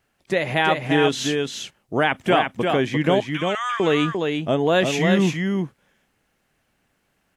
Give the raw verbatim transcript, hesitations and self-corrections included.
to have, to have this, this wrapped, wrapped up because, up, you, because don't you don't really, unless, unless you, you